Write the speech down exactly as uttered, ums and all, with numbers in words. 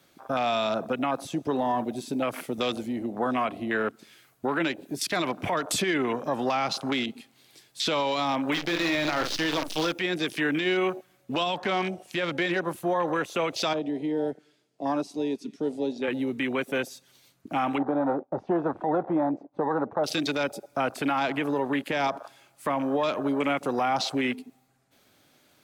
uh, but not super long, but just enough for those of you who were not here. We're gonna, it's kind of a part two of last week. So um, we've been in our series on Philippians. If you're new, welcome. If you haven't been here before, we're so excited you're here. Honestly, it's a privilege that you would be with us. Um, we've been in a, a series of Philippians, so we're going to press into that uh, tonight. I'll give a little recap from what we went after last week.